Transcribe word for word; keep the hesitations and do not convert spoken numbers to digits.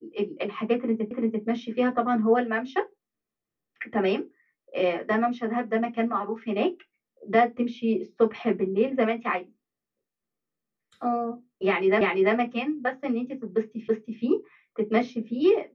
ال- الحاجات اللي تت- اللي تتمشي فيها طبعا هو الممشى. تمام. آه، ده ممشى دهب، ده مكان معروف هناك. ده تمشي الصبح بالليل زي ما انت عايزه. اه. يعني ده يعني ده مكان بس ان انت تتبسطي فيه، تتمشي فيه.